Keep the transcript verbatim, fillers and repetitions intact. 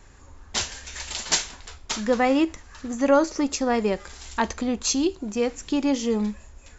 говорит взрослый человек отключи детский режим